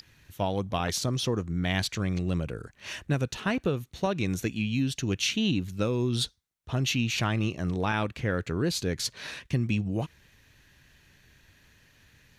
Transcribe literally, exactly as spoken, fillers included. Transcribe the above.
followed by some sort of mastering limiter. Now, the type of plugins that you use to achieve those punchy, shiny, and loud characteristics can be